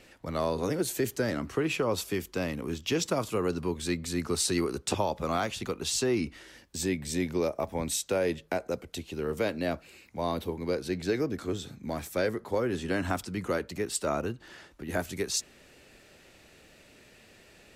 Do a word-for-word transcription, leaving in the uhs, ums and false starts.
when I was, I think it was fifteen. I'm pretty sure I was fifteen. It was just after I read the book Zig Ziglar, See You at the Top, and I actually got to see Zig Ziglar up on stage at that particular event. Now, why I'm talking about Zig Ziglar? Because my favourite quote is, you don't have to be great to get started, but you have to get started.